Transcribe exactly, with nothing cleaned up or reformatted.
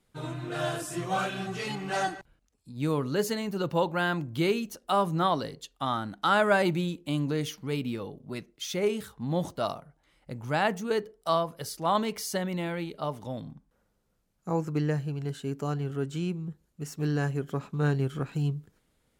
You're listening to the program Gate of Knowledge on R I B English Radio with Sheikh Mukhtar, a graduate of Islamic Seminary of Qom. أعوذ بالله من الشيطان الرجيم بسم الله الرحمن الرحيم